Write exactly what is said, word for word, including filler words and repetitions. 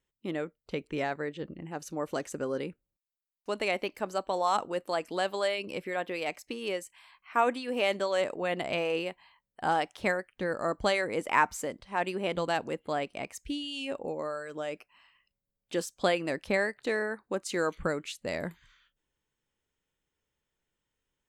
you know, take the average and, and have some more flexibility. One thing I think comes up a lot with like leveling, if you're not doing X P, is how do you handle it when a uh, character or a player is absent? How do you handle that with like X P or like just playing their character? What's your approach there?